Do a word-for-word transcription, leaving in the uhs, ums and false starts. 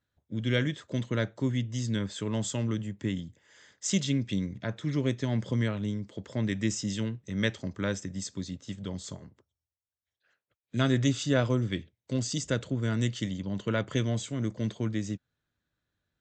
ou de la lutte contre la covid dix-neuf sur l'ensemble du pays, Xi Jinping a toujours été en première ligne pour prendre des décisions et mettre en place des dispositifs d'ensemble. L'un des défis à relever consiste à trouver un équilibre entre la prévention et le contrôle des épidémies.